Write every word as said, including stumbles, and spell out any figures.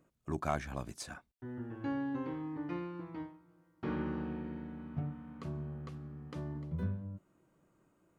Lukáš Hlavica.